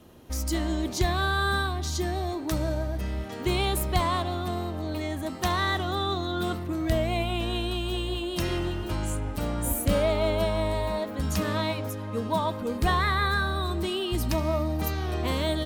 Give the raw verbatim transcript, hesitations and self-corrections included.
To Joshua, this battle is a battle of praise. Seven times you'll walk around